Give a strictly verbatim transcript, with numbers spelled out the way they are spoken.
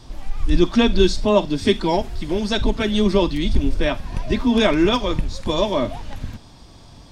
et le club de sport de Fécamp qui vont vous accompagner aujourd'hui, qui vont faire découvrir leur sport.